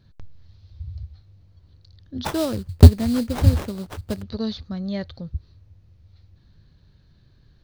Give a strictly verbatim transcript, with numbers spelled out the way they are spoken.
джой когда мне бросила подбрось монетку